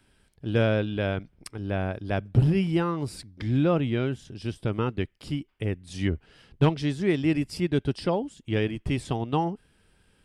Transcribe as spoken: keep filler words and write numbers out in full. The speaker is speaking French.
le, le, la, la brillance glorieuse, justement, de qui est Dieu. Donc, Jésus est l'héritier de toutes choses. Il a hérité son nom,